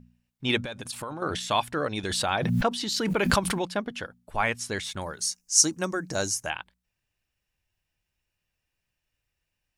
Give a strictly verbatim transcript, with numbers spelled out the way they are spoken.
Need a bed that's firmer or softer on either side? Helps you sleep at a comfortable temperature. Quiets their snores. Sleep Number does that.